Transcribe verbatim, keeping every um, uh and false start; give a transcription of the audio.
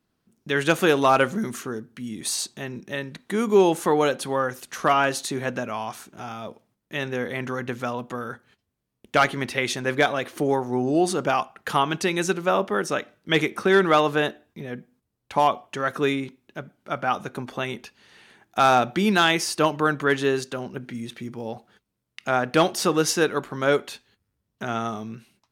there's definitely a lot of room for abuse. And, and Google, for what it's worth, tries to head that off uh, in their Android developer documentation. They've got like four rules about commenting as a developer. It's like, make it clear and relevant, you know, talk directly ab- about the complaint. Uh, be nice, don't burn bridges, don't abuse people. Uh, don't solicit or promote um,